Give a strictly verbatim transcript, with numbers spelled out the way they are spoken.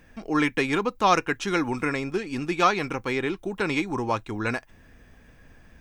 உள்ளிட்ட இருபத்தாறு கட்சிகள் ஒன்றிணைந்து இந்தியா என்ற பெயரில் கூட்டணியை உருவாக்கியுள்ளன.